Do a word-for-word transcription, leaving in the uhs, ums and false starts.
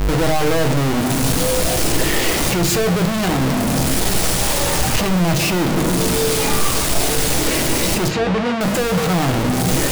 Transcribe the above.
that I love you. He said to him, tend my sheep. He said to him the third time,